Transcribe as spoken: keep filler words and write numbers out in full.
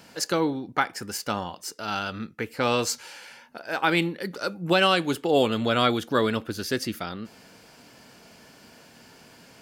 Let's go back to the start, um, because, I mean, when I was born and when I was growing up as a City fan,